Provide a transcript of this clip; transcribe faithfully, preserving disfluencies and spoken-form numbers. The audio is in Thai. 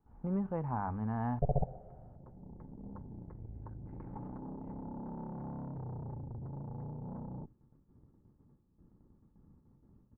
นี่ไม่เคยถามเลยนะ